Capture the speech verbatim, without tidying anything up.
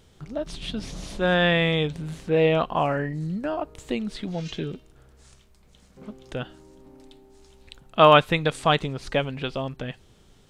let's just say there are not things you want to... What the... Oh, I think they're fighting the scavengers, aren't they?